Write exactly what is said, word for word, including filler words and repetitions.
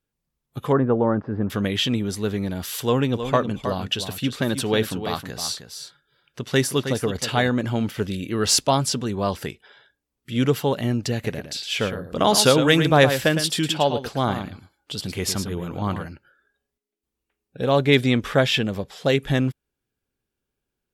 According to Lawrence's information, he was living in a floating, floating apartment, apartment block just a few just planets, a few away, planets from away from Bacchus. The place the looked place like looked a retirement like a... home for the irresponsibly wealthy. Beautiful and decadent, decadent sure, sure, but also, also ringed by a fence too tall to climb, climb just in case somebody went wandering. It all gave the impression of a playpen